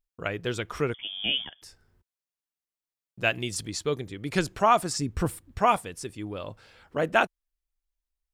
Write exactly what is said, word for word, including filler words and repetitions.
right? There's a critical moment that needs to be spoken to, because prophecy, prof- prophets, if you will, right? That's